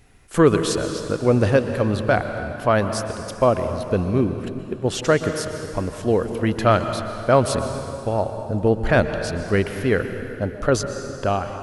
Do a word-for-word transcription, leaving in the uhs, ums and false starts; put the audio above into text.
Further says that when the head comes back and finds that its body has been moved, it will strike itself upon the floor three times, bouncing like a ball, and will pant as in great fear, and presently die.